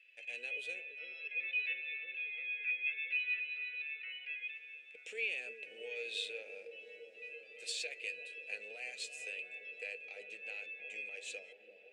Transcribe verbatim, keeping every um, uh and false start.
And that was it. The preamp was uh, the second and last thing that I did not do myself.